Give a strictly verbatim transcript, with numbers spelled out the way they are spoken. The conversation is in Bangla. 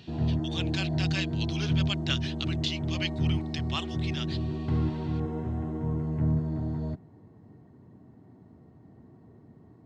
ওখানকার টাকায় বদলের ব্যাপারটা আমি ঠিকভাবে করে উঠতে পারবো কিনা।